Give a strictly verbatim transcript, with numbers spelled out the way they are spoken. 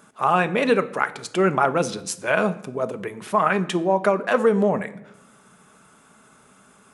I made it a practice during my residence there, the weather being fine, to walk out every morning.